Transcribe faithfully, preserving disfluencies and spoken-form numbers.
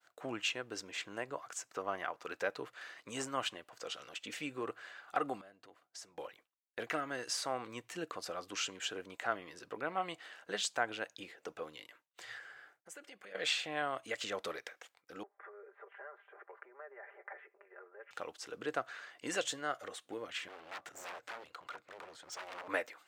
w kulcie bezmyślnego akceptowania autorytetów, nieznośnej powtarzalności figur, argumentów, symboli. Reklamy są nie tylko coraz dłuższymi przerywnikami między programami, lecz także ich dopełnieniem. Następnie pojawia się jakiś autorytet lub co częstsze w polskich mediach jakaś gwiazdeczka lub celebryta i zaczyna rozpływać się nad zaletami konkretnego rozwiązania medium.